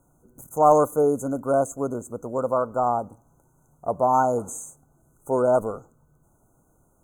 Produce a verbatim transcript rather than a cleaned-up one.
The flower fades and the grass withers, but the word of our God abides forever.